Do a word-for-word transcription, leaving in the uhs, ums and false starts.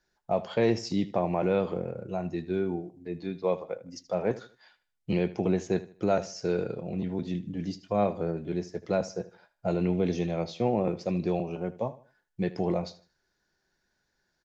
Après, si par malheur euh, l'un des deux ou les deux doivent disparaître, mais pour laisser place euh, au niveau du- de l'histoire, euh, de laisser place à la nouvelle génération, euh, ça ne me dérangerait pas. Mais pour l'instant,